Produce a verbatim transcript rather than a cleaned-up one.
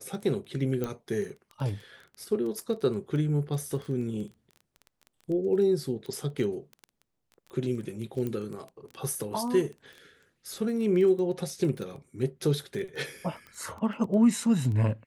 鮭の切り身があって、はい。それを使ったのクリームパスタ風に、ほうれん草と鮭をクリームで煮込んだようなパスタをしあて、それにみょうがを足してみたらめっちゃ美味しくて、あ、あ、それ美味しそうですね。